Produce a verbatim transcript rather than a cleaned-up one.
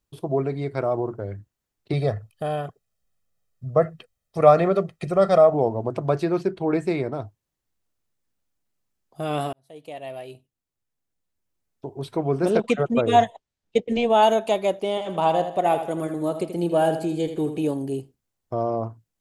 उसको बोल रहे कि ये खराब और का है। ठीक है। हाँ। बट पुराने में तो कितना खराब हुआ होगा, मतलब बचे तो सिर्फ थोड़े से ही है ना। हाँ हाँ सही कह रहा है भाई। तो उसको बोलते हैं मतलब कितनी सेमीकंडक्टर। बार, कितनी बार क्या कहते हैं, भारत पर आक्रमण हुआ, कितनी बार चीजें टूटी होंगी। हाँ।